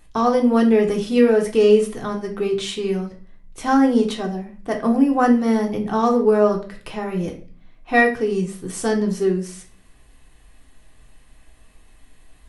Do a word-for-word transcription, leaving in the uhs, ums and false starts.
All in wonder the heroes gazed on the great shield, telling each other that only one man in all the world could carry it, Heracles, the son of Zeus.